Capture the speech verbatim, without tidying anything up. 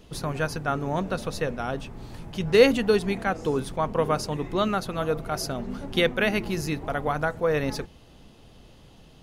Já se dá no âmbito da sociedade, que desde dois mil e quatorze, com a aprovação do Plano Nacional de Educação, que é pré-requisito para guardar coerência